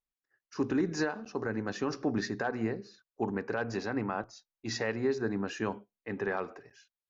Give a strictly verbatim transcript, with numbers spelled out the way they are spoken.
S'utilitza sobre animacions publicitàries, curtmetratges animats i sèries d'animació, entre altres.